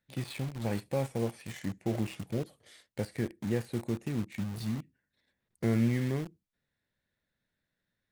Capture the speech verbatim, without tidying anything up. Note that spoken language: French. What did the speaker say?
question, j'arrive pas à savoir si je suis pour ou je suis contre, parce qu'il y a ce côté où tu te dis, un humain